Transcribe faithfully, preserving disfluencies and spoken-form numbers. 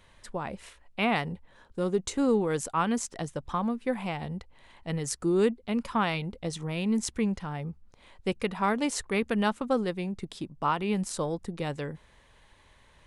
his wife, and, though the two were as honest as the palm of your hand, and as good and kind as rain in springtime, they could hardly scrape enough of a living to keep body and soul together.